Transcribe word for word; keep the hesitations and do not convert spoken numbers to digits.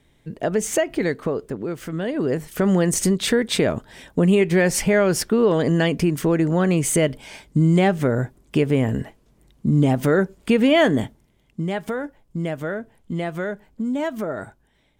of a secular quote that we're familiar with from Winston Churchill. When he addressed Harrow School in nineteen forty-one, he said, "Never give in. Never give in. Never, never, never, never."